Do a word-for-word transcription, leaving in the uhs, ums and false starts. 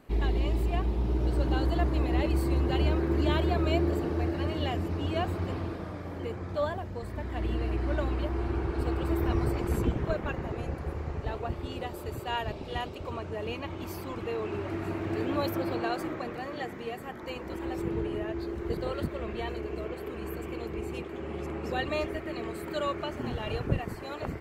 Valencia, los soldados de la primera división diariamente se encuentran en las vías de, de toda la costa caribe de Colombia. Nosotros estamos en cinco departamentos: La Guajira, Cesar, Atlántico, Magdalena y sur de Bolívar. Entonces, nuestros soldados se encuentran en las vías atentos a la seguridad de todos los colombianos, de todos los turistas que nos visitan. Igualmente tenemos tropas en el área de operaciones